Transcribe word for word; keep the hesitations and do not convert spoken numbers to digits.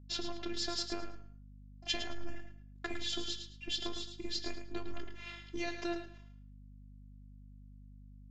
să mărturisească ce anume, că Iisus Hristos este Domnul. Iată